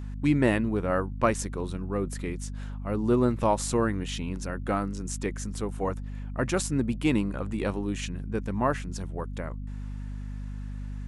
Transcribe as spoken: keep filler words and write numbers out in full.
We men, with our bicycles and road skates, our Lilienthal soaring machines, our guns and sticks and so forth, are just in the beginning of the evolution that the Martians have worked out.